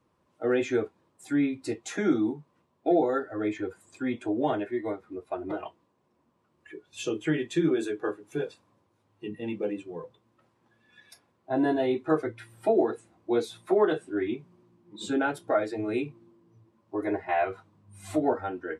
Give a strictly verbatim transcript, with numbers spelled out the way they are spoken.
a ratio of three to two, or a ratio of three to one if you're going from the fundamental. So three to two is a perfect fifth in anybody's world. And then a perfect fourth was four to three. Mm-hmm. So not surprisingly, we're going to have four hundred